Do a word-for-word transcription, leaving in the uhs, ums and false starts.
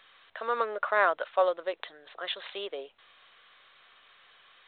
Come among the crowd that follow the victims. I shall see thee.